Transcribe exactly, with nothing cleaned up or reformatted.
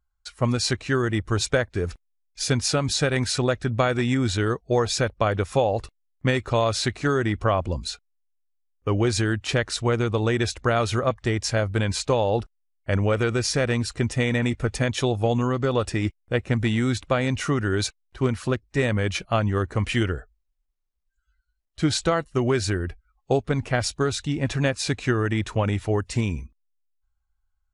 From the security perspective, since some settings selected by the user or set by default may cause security problems. The wizard checks whether the latest browser updates have been installed and whether the settings contain any potential vulnerability that can be used by intruders to inflict damage on your computer. To start the wizard, open Kaspersky Internet Security twenty fourteen.